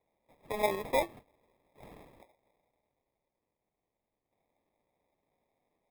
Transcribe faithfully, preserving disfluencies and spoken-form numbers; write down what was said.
¿Qué me dice?